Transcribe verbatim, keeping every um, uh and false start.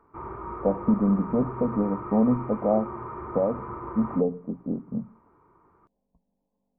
dass sie den Geburtstag ihres Sohnes vergaß, falsch und schlecht gewesen.